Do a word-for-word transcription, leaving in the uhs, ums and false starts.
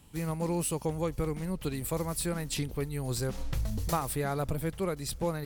Rino Amoruso con voi per un minuto di informazione in cinque News. Mafia, la prefettura dispone